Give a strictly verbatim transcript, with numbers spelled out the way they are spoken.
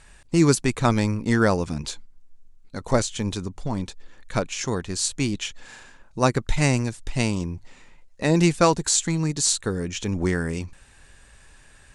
He was becoming irrelevant. A question to the point cut short his speech, like a pang of pain, and he felt extremely discouraged and weary.